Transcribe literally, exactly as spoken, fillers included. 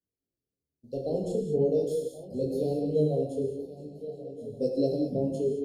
The township borders Alexandria Township, Bethlehem Township,